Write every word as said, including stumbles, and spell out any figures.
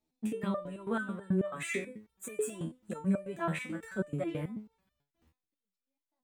那我们又问了问吕老师，最近有没有遇到什么特别的人？